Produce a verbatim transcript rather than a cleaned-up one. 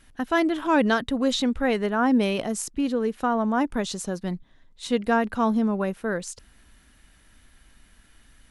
I find it hard not to wish and pray that I may as speedily follow my precious husband, should God call him away first.